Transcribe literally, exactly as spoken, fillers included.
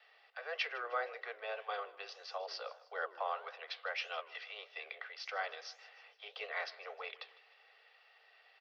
I venture to remind the good man of my own business also, whereupon, with an expression of, if anything, increased dryness, he again asked me to wait.